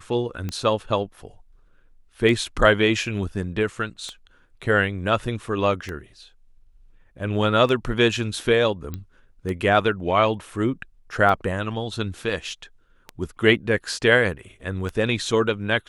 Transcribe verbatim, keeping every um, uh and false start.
neglectful and self-helpful, face privation with indifference, caring nothing for luxuries. And when other provisions failed them, they gathered wild fruit, trapped animals, and fished, with great dexterity and with any sort of neck